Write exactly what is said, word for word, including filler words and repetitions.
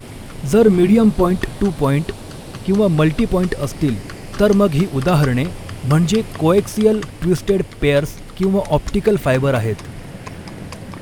जर medium point two point किंवा multi point असतील तर मग ही उदाहरणे म्हणजे कोएक्सियल ट्विस्टेड पेयर्स किंवा ऑप्टिकल फायबर आहेत.